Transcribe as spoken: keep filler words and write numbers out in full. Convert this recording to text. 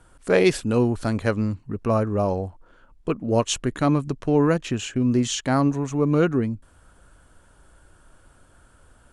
"Faith, no, thank heaven," replied Raoul. "But what's become of the poor wretches whom these scoundrels were murdering?"